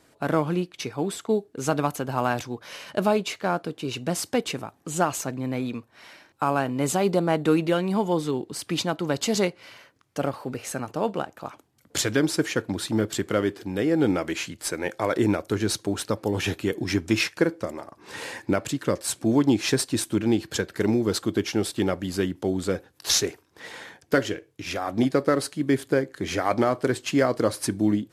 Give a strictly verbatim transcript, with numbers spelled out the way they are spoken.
Rohlík či housku za dvacet haléřů. Vajíčka totiž bez pečiva zásadně nejím. Ale nezajdeme do jídelního vozu, spíš na tu večeři. Trochu bych se na to oblékla. Předem se však musíme připravit nejen na vyšší ceny, ale i na to, že spousta položek je už vyškrtaná. Například z původních šesti studených předkrmů ve skutečnosti nabízejí pouze tři. Takže žádný tatarský biftek, žádná treščí játra s cibulí